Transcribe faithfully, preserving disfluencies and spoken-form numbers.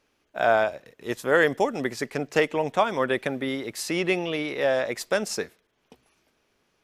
uh, it's very important because it can take a long time or they can be exceedingly uh, expensive.